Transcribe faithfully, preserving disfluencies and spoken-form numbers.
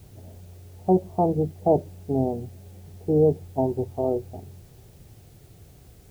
Eight hundred Churchmen appeared on the horizon.